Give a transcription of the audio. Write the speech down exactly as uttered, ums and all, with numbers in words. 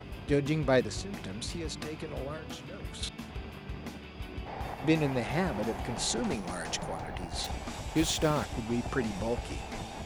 Judging by the symptoms, he has taken a large dose. Been in the habit of consuming large quantities. His stock would be pretty bulky.